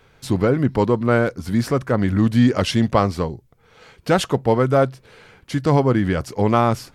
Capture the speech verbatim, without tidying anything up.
sú veľmi podobné s výsledkami ľudí a šimpanzov. Ťažko povedať, či to hovorí viac o nás,